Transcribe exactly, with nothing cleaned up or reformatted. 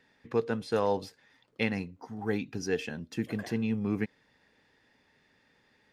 put themselves in a great position to continue moving